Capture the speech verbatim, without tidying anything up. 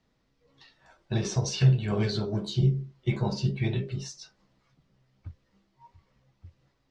L'essentiel du réseau routier est constitué de pistes.